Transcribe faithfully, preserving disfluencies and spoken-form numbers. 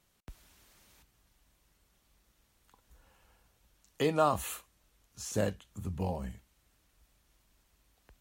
"Enough," said the boy.